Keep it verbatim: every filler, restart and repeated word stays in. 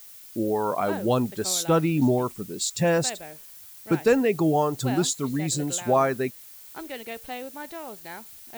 or I oh, wanted to study more for this test. Right. But then they go on to well, list the reasons why they... I'm going to go play with my dolls now.